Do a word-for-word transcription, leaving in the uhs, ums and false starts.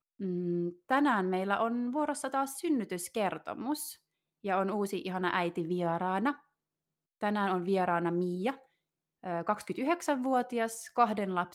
Mm, tänään meillä on vuorossa taas synnytyskertomus ja on uusi ihana äiti vieraana. Tänään on vieraana Miia, ö, kaksikymmentäyhdeksänvuotias, kahden lapsen